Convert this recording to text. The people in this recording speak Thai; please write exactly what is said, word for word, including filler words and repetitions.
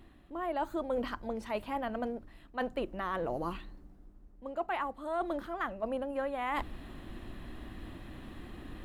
ไม่แล้วคือมึงมึงใช้แค่นั้นมันมันติดนานเหรอวะมึงก็ไปเอาเพิ่มมึงข้างหลังก็มีตั้งเยอะแยะ